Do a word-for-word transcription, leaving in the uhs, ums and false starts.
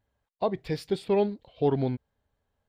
Abi testosteron hormonu